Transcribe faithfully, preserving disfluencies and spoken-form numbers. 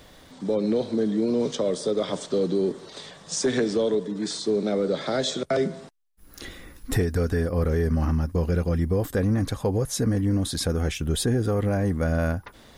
با نه میلیون و چهارصد و هفتاد و سه هزار و دویست و نود و هشت رای. تعداد آرای محمد باقر قالیباف در این انتخابات سه میلیون و سیصد و هشتاد و سه هزار رای و